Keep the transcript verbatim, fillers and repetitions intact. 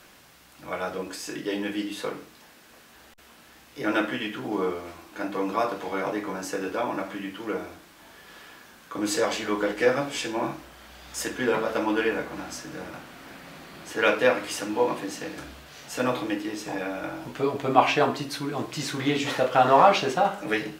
Voilà, donc il y a une vie du sol. Et on n'a plus du tout, euh, quand on gratte pour regarder comment c'est dedans, on n'a plus du tout, le, comme c'est argilo-calcaire chez moi, c'est plus de la pâte à modeler là qu'on a, c'est de, de la terre qui sent bon, enfin c'est notre métier. Euh... On, peut, on peut marcher en, petite soule, en petit soulier juste après un orage, c'est ça? Oui.